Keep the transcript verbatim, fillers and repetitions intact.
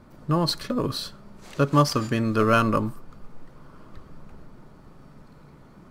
No, it's close. That must have been the random.